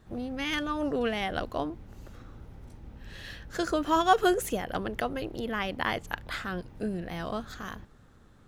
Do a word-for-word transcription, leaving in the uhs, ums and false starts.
มีแม่ต้องดูแลแล้วก็คือคุณพ่อก็เพิ่งเสียแล้วมันก็ไม่มีรายได้จากทางอื่นแล้วอะค่ะ